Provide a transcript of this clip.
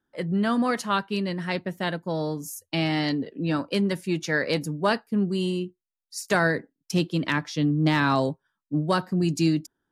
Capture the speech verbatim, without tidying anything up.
No more talking in hypotheticals and, you know, in the future. It's what can we start taking action now? What can we do